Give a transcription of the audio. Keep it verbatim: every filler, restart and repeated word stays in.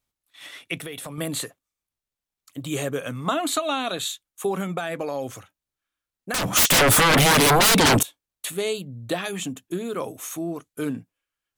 Ik weet van mensen die hebben een maandsalaris voor hun Bijbel over. Nou, stel voor hier in Nederland tweeduizend euro voor een